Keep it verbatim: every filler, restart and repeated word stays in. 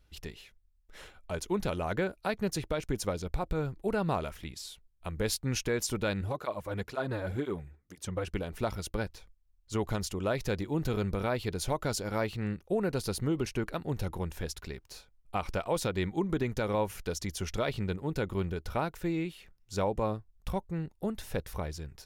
Richtig. Als Unterlage eignet sich beispielsweise Pappe oder Malervlies. Am besten stellst du deinen Hocker auf eine kleine Erhöhung, wie zum Beispiel ein flaches Brett. So kannst du leichter die unteren Bereiche des Hockers erreichen, ohne dass das Möbelstück am Untergrund festklebt. Achte außerdem unbedingt darauf, dass die zu streichenden Untergründe tragfähig, sauber, trocken und fettfrei sind.